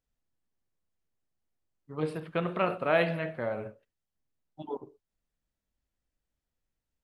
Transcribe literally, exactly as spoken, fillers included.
E você ficando pra trás, né, cara? Pô,